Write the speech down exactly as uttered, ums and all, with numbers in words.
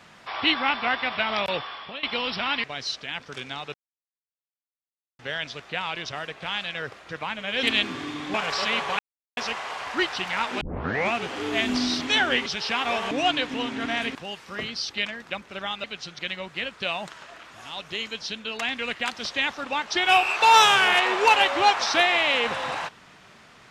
He robbed Arcabello. Play goes on here by Stafford, and now the Barons look out. Here's Hardekainen or Tervainen. And what a save by Isaac. Reaching out with one and snaring a shot. Oh, wonderful and dramatic. Pulled free. Skinner dumped it around. Davidson's going to go get it, though. Now Davidson to Lander. Look out to Stafford. Walks in. Oh, my! What a glove save!